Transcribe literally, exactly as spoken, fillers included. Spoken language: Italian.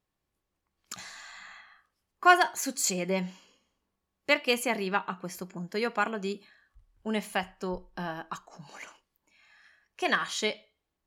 Cosa succede? Perché si arriva a questo punto? Io parlo di un effetto eh, accumulo che nasce